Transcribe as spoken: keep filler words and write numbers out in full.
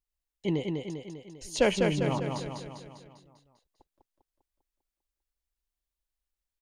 In it, in it, in it, in it, in it. Certainly not.